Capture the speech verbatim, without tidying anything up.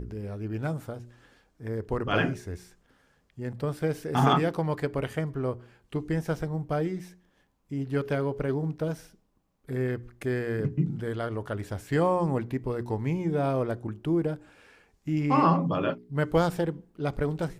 de adivinanzas eh, por ¿Vale? países. Y entonces eh, sería como que, por ejemplo, tú piensas en un país y yo te hago preguntas eh, que de la localización o el tipo de comida o la cultura. Y ah, vale. me puedes hacer las preguntas